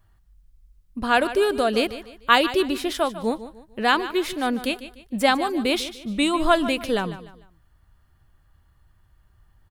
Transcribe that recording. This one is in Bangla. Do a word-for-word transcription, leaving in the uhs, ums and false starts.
ভারতীয় দলের আইটি বিশেষজ্ঞ রামকৃষ্ণনকে যেমন বেশ বিহ্বল দেখলাম